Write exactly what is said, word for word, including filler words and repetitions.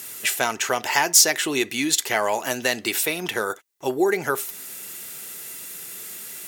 found Trump had sexually abused Carol and then defamed her, awarding her